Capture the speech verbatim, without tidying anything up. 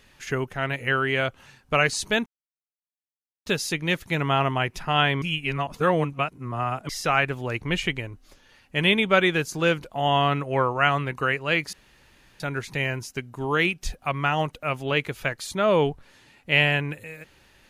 show kind of area. But I spent a significant amount of my time in the throwing button uh, side of Lake Michigan. And anybody that's lived on or around the Great Lakes understands the great amount of lake effect snow. And